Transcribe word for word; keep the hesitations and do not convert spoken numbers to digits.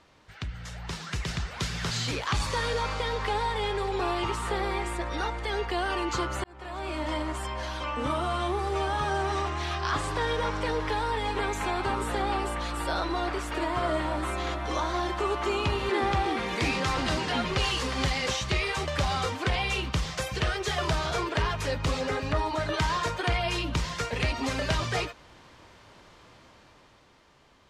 Și asta e noaptea în care nu mai visez, noaptea în care încep să trăiesc. Wow, wow. Asta e noaptea în care vreau să dansez, să mă distrez doar cu tine. Vino lângă mine, știu că vrei, strânge-mă în brațe până număr la trei. Ritmul meu te